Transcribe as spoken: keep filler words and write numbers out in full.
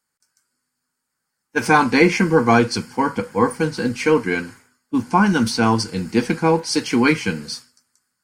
The foundation provides support to orphans and children who find themselves in difficult situations.